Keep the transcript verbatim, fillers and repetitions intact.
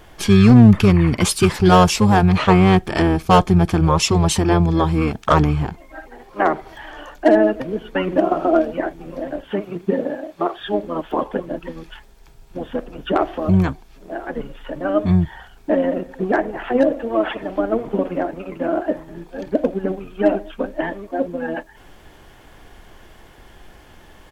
يمكن استخلاصها من حياة فاطمة المعصومة سلام الله عليها؟ نعم، بالنسبة إلى يعني سيد معصومة فاطمة موسى بن جعفر نعم. عليه السلام، يعني حياتها حينما ننظر يعني إلى الأولويات والأهم